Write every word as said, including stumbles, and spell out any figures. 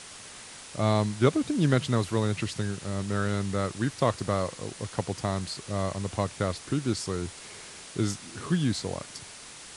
Um, the other thing you mentioned that was really interesting, uh, Marianne, that we've talked about a, a couple times uh, on the podcast previously is who you select.